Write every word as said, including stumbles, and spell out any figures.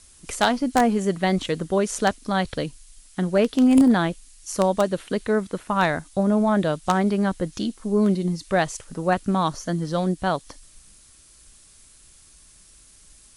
Excited by his adventure, the boy slept lightly, and waking in the night, saw by the flicker of the fire Onawandah binding up a deep wound in his breast with wet moss and his own belt.